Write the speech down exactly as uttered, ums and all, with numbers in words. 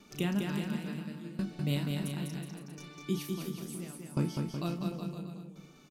Gerne, gerne, gerne, mehr, mehr. Ich freue mich sehr auf euch.